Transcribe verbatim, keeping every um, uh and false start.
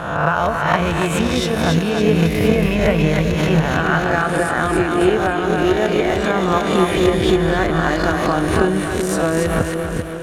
Auch eine jüdische Familie mit vier minderjährigen Kindern. Nach Angaben des R B B waren weder die Eltern noch die vier Kinder im Alter von fünf, zwölf